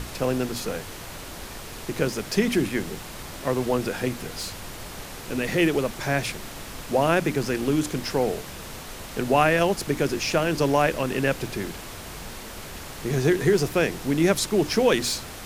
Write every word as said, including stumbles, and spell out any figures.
telling them to say. Because the teachers union are the ones that hate this. And they hate it with a passion. Why? Because they lose control. And why else? Because it shines a light on ineptitude. Because here, here's the thing. When you have school choice,